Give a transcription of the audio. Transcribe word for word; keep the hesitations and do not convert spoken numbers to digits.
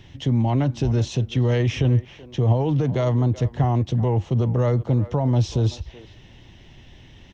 to monitor the situation, to hold the government accountable for the broken promises.